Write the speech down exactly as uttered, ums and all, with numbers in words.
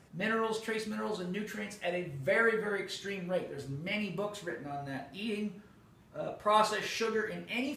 minerals, trace minerals, and nutrients at a very, very extreme rate. There's many books written on that. Eating uh, processed sugar in any